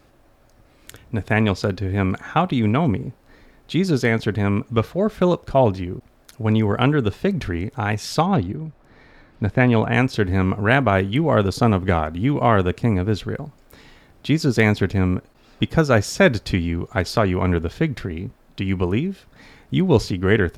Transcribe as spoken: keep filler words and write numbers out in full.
Nathanael said to him, "How do you know me?" Jesus answered him, "Before Philip called you, when you were under the fig tree, I saw you." Nathanael answered him, "Rabbi, you are the Son of God. You are the King of Israel." Jesus answered him, "Because I said to you, I saw you under the fig tree, do you believe? You will see greater